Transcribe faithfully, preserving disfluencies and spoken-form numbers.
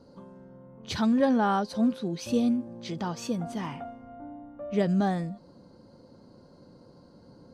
承认了从祖先直到现在，人们